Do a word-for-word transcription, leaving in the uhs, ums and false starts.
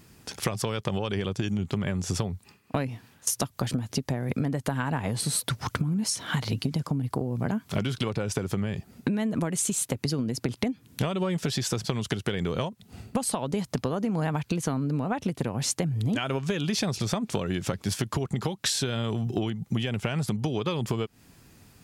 För han sa ju att han var det hela tiden utom en säsong. Oj, stackars Matthew Perry. Men dette her er jo så stort, Magnus. Herregud, jeg kommer ikke over det. Ja, du skulle varit här istället för mig. Men var det sista episoden de spilte in? Ja, det var inför sista episoden de skulle spela in då, ja. Vad sa de etterpå då? Det må ha varit litt sånn, det må ha varit lite rar stämning. Ja, det var väldigt känslosamt var det ju faktiskt. För Courtney Cox och Jennifer Aniston, båda de två